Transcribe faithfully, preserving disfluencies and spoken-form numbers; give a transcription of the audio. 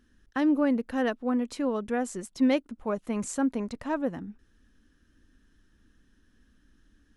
I'm going to cut up one or two old dresses to make the poor things something to cover them.